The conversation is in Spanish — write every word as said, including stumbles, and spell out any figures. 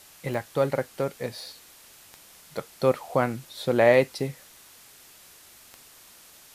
El actual rector es doctor Juan Solaeche.